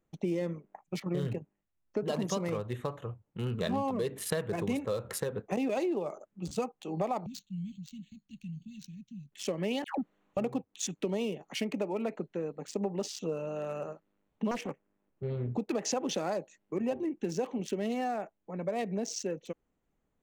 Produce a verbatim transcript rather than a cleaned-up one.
ايام، حداشر يوم كده، امم لا دي فترة، خمسمية. دي فترة امم يعني انت اه، بقيت ثابت بعدين ومستواك ثابت. ايوه ايوه بالظبط، وبلعب بوست مية وخمسين، حتى كان اخويا ساعتها تسعمية وانا كنت ستمية، عشان كده بقول لك كنت بكسبه بلس آه اتناشر. امم كنت بكسبه ساعات، بيقول لي يا ابني انت ازاي خمسمية وانا بلاعب ناس تسعمية؟